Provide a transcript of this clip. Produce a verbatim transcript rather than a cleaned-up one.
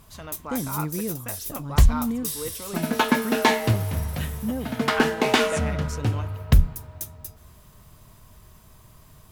Of Black then Ops, we realized that while some knew literally no, I think that North